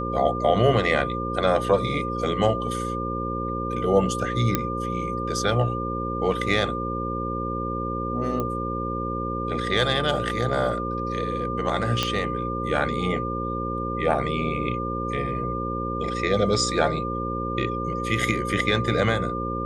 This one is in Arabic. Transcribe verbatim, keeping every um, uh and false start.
ع- عموما يعني انا في رايي الموقف اللي هو مستحيل في التسامح هو الخيانه. مم. الخيانه هنا خيانه آه، بمعناها الشامل. يعني ايه؟ يعني آه، الخيانه بس يعني آه، في خي- في خيانه الامانه.